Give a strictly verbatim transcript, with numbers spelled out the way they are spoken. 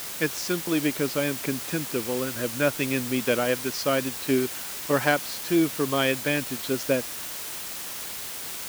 It's simply because I am contemptible and have nothing in me that I have decided to, perhaps too for my advantage, as that